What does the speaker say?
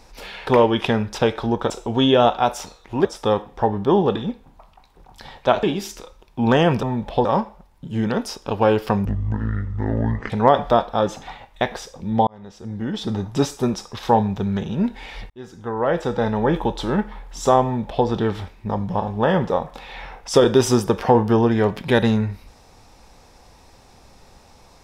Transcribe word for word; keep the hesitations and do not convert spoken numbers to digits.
We can take a look at, we are at the probability that at least lambda polar units away from the mean. We can write that as x minus mu, so the distance from the mean is greater than or equal to some positive number lambda. So this is the probability of getting